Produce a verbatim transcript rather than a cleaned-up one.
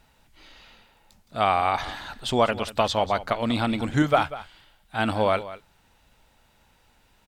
ää, suoritustaso, vaikka on ihan niin kuin hyvä N H L